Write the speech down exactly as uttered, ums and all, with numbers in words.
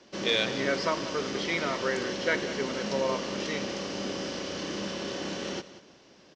Yeah. And you have something for the machine operator to check it to when they pull it off the machine.